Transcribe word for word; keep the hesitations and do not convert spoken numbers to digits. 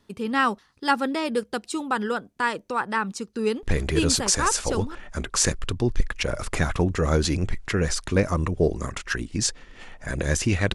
thế nào là vấn đề được tập trung bàn luận tại tọa đàm trực tuyến tìm giải pháp chống and acceptable picture of cattle drowsing picturesquely under walnut trees, and as he had